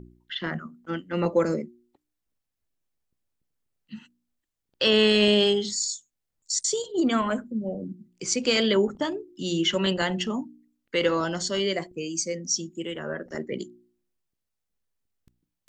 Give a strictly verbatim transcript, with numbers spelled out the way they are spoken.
ya no, no, no me acuerdo bien. Eh, s- sí y no, es como, sé que a él le gustan y yo me engancho, pero no soy de las que dicen, sí, quiero ir a ver tal peli.